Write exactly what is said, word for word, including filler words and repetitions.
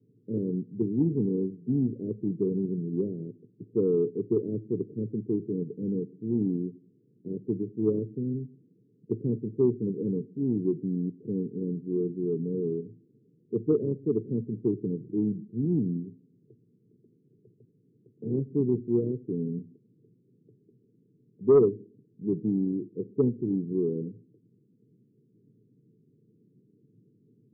Um, the reason is bees actually don't even react. So if they ask for the concentration of N O three after this reaction, the concentration of N O three would be zero point one zero zero molar. If they ask for the concentration of A G after this reaction, this would be essentially zero.